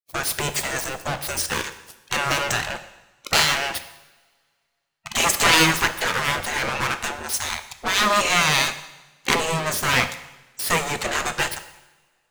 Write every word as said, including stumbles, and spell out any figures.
for speeches and talks and stuff in London. And these guys like got around to him, and one of them was like, "Why are we here?" And he was like, "So you can have a better